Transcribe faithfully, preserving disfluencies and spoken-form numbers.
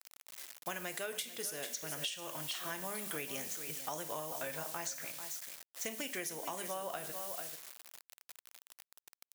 One of my go-to desserts when I'm short on time or ingredients is olive oil over ice cream. Simply drizzle olive oil over